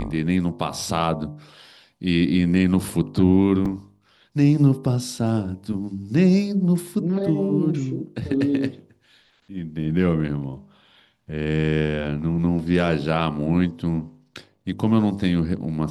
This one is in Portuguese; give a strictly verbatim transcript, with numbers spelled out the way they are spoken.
nem no passado e, e nem no futuro. Nem no passado, nem no futuro. Entendeu, meu irmão? É, não, não viajar muito. E como eu não tenho uma